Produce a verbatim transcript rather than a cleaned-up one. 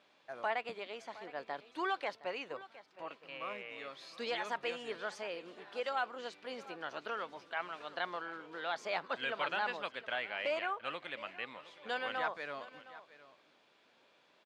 claro. para que lleguéis a Gibraltar. Tú lo que has pedido, porque Ay, Dios, tú llegas Dios, a pedir, Dios, no sé, quiero a Bruce Springsteen, nosotros lo buscamos, lo encontramos, lo aseamos y lo mandamos. Lo importante es lo que traiga ella, pero... no lo que le mandemos. No, no, bueno, no. Ya, pero...